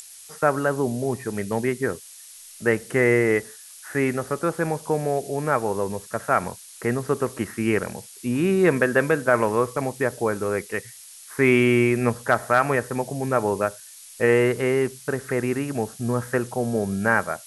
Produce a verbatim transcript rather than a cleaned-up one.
hablado mucho, mi novia y yo, de que si nosotros hacemos como una boda o nos casamos, que nosotros quisiéramos. Y en verdad, en verdad, los dos estamos de acuerdo de que si nos casamos y hacemos como una boda, eh, eh, preferiríamos no hacer como nada.